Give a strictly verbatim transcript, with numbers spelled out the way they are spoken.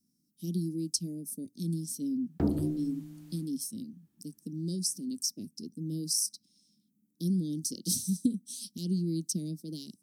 how do you read tarot for anything? And I mean anything. Like the most unexpected, the most unwanted. How do you read tarot for that?